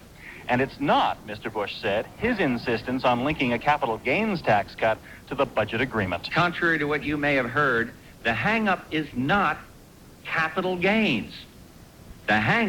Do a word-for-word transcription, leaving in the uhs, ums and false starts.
And it's not, Mister Bush said, his insistence on linking a capital gains tax cut to the budget agreement. Contrary to what you may have heard, the hang-up is not capital gains. The hang